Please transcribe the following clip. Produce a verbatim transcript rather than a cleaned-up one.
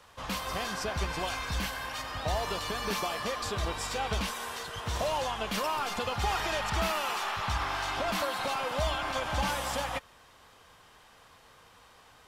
Ten seconds left. All defended by Hickson with seven. Paul on the drive to the bucket. It's good. Clippers by one with five seconds.